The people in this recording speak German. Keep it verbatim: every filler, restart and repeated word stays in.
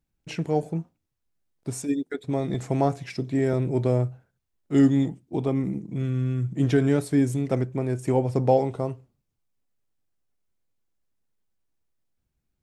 Menschen brauchen. Deswegen könnte man Informatik studieren oder irgend oder mm, Ingenieurswesen, damit man jetzt die Roboter bauen kann.